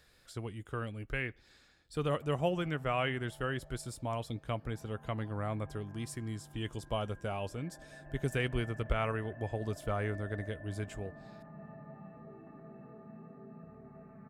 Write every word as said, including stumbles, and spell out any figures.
So what you currently paid. So they're, they're holding their value. There's various business models and companies that are coming around that they're leasing these vehicles by the thousands because they believe that the battery will, will hold its value and they're going to get residual.